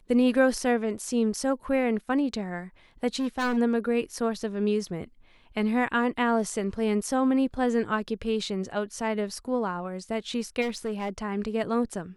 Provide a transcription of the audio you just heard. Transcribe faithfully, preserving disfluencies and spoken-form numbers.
The Negro servants seemed so queer and funny to her that she found them a great source of amusement, and her Aunt Allison planned so many pleasant occupations outside of school hours that she scarcely had time to get lonesome.